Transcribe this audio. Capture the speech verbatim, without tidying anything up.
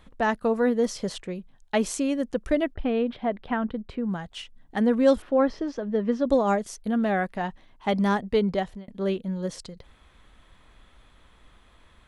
back over this history, I see that the printed page had counted too much, and the real forces of the visible arts in America had not been definitely enlisted.